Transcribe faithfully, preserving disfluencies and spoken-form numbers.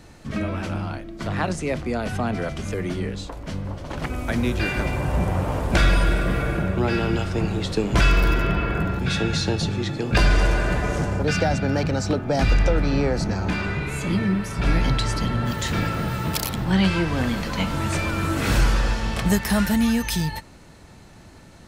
know how to hide. So how does the F B I find her after thirty years? I need your help. Right now, nothing he's doing makes any sense if he's guilty. Well, this guy's been making us look bad for thirty years now. Seems you're interested in the truth. What are you willing to take risk on? The company you keep.